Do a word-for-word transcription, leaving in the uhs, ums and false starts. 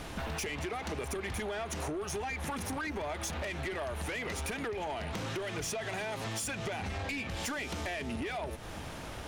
Change it up with a thirty-two ounce Coors Light for three bucks and get our famous tenderloin. During the second half, sit back, eat, drink, and yell.